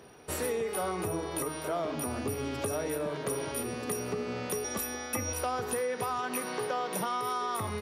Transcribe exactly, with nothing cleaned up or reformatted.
श्री मुकुटमणि जय गोविंद। नित्य सेवा नित्य धाम